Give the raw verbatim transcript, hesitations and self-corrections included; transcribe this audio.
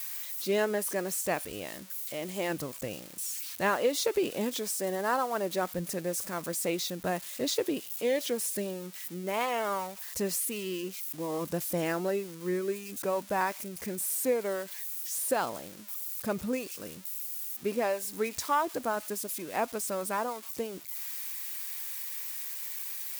Jim is going to step in and handle things. Now, it should be interesting, and I don't want to jump into this conversation, but it should be interesting now to see, will the family really go back and consider selling completely? Because we talked about this a few episodes. I don't think